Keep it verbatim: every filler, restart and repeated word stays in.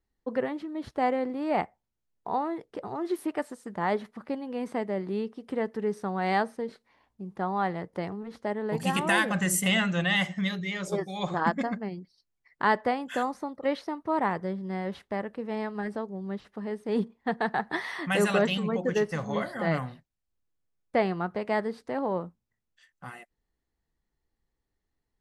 O grande mistério ali é onde, que- onde fica essa cidade, por que ninguém sai dali, que criaturas são essas? Então, olha, tem um mistério O que que legal tá ali. acontecendo, né? Meu Deus, socorro. Exatamente. Até então são três temporadas, né? Eu espero que venha mais algumas, porque assim, Mas eu ela tem gosto um muito pouco de desses terror ou mistérios. não? Tem uma pegada de terror. Ah,